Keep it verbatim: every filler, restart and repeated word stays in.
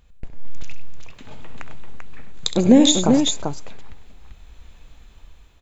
знаешь сказки